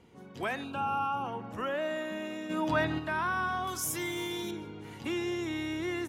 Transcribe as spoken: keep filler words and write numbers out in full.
When thou pray, when thou see,